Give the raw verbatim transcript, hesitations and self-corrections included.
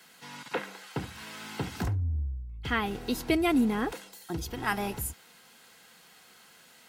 Hi, ich bin Janina. Und ich bin Alex.